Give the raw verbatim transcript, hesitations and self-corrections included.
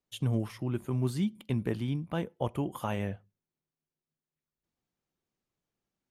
Hochschule für Musik in Berlin bei Otto Reil.